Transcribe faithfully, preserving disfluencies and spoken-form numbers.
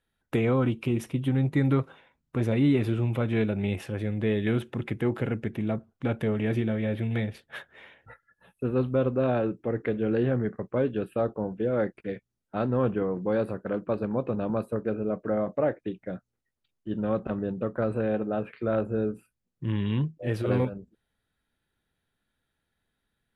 peor y que es que yo no entiendo, pues ahí eso es un fallo de la administración de ellos, porque tengo que repetir la, la teoría si la vi hace un mes. Eso es verdad, porque yo le dije a mi papá y yo estaba confiado de que, ah, no, yo voy a sacar el pase moto, nada más tengo que hacer la prueba práctica. Y no, también toca hacer las clases Mm, en eso, presencial.